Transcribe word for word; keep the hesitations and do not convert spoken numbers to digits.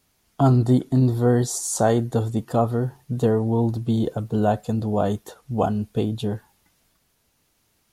On the inverse side of the cover there would be a black and white one-pager.